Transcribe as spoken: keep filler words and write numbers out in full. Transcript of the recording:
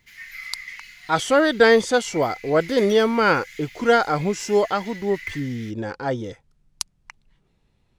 Asɔredan sɛso a wɔde nneɛma a ekura ahosuo ahodoɔ pii na ayɛ.